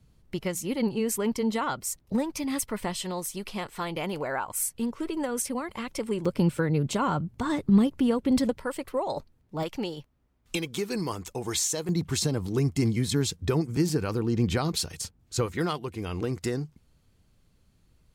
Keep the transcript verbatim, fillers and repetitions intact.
Because you didn't use LinkedIn Jobs. LinkedIn has professionals you can't find anywhere else, including those who aren't actively looking for a new job, but might be open to the perfect role, like me. In a given month, over seventy percent of LinkedIn users don't visit other leading job sites. So if you're not looking on LinkedIn,